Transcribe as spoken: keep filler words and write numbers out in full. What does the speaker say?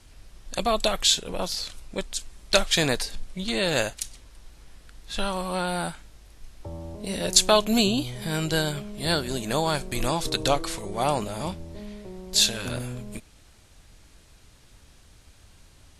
About ducks, about with ducks in it. Yeah. So, uh, yeah, it's about me, and uh, yeah, you know, I've been off the duck for a while now. It's uh,